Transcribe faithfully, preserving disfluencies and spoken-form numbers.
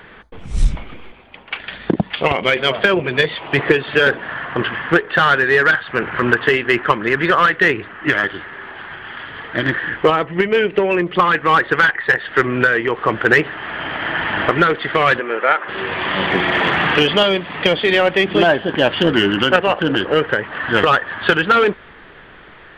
Alright mate, now I'm filming this because uh, I'm a bit tired of the harassment from the T V company. Have you got I D? Yeah, I do. Any? Right, I've removed all implied rights of access from uh, your company. I've notified them of that. Okay. There's no... Can I see the I D please? No, it's okay, I've shown you. You don't have to see me. Okay, yeah. Right, so there's no...